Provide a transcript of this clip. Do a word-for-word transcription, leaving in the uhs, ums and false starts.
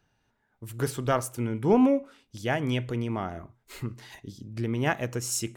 В Государственную Думу я не понимаю. Для меня это сек...